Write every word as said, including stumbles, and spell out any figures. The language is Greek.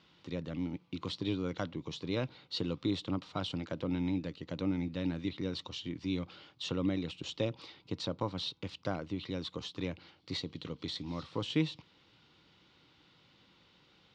είκοσι τρεις του είκοσι τρία, σε υλοποίηση των αποφάσεων εκατόν ενενήντα και εκατόν ενενήντα ένα δύο χιλιάδες είκοσι δύο της Ολομέλειας του ΣΤΕ και της απόφασης επτά δύο χιλιάδες είκοσι τρία της Επιτροπής Συμμόρφωσης.